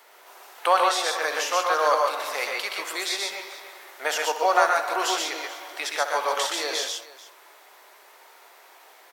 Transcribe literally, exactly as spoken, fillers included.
τόνισε περισσότερο την θεϊκή του φύση με σκοπό να αντικρούσει τις κακοδοξίες